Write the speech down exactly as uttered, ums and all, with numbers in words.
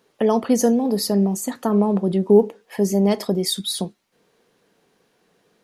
L'emprisonnement de seulement certains membres du groupe faisait naître des soupçons.